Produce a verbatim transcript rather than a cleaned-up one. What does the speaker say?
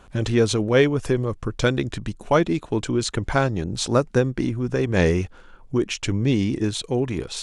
and he has a way with him of pretending to be quite equal to his companions, let them be who they may, which to me is odious.